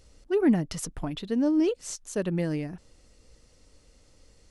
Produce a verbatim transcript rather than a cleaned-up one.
"We were not disappointed in the least," said Amelia.